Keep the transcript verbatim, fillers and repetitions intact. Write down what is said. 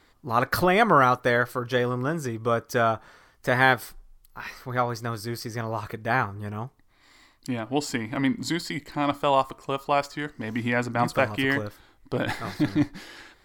a lot of clamor out there for Jalen Lindsey, but uh, to have, we always know Zusi's going to lock it down, you know? Yeah, we'll see. I mean, Zusi kind of fell off a cliff last year. Maybe he has a bounce back year. But oh,